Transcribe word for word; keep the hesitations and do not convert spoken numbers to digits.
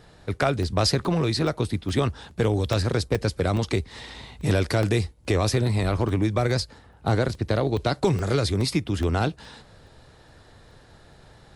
alcaldes, va a ser como lo dice la Constitución, pero Bogotá se respeta. Esperamos que el alcalde, que va a ser el general Jorge Luis Vargas, haga respetar a Bogotá con una relación institucional